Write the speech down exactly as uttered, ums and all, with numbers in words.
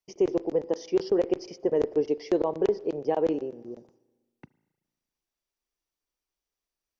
Existeix documentació sobre aquest sistema de projecció d'ombres en Java i l'Índia.